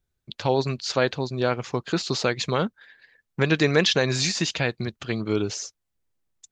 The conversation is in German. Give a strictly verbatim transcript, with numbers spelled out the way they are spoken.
tausend, zweitausend Jahre vor Christus, sag ich mal, wenn du den Menschen eine Süßigkeit mitbringen würdest.